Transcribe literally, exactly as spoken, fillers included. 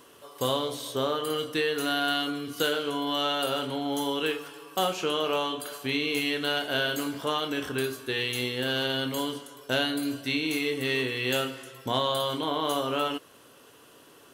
فسرت الأمثال ونورك أشرق فينا أن خان خريستيانوس أنت هي المنارة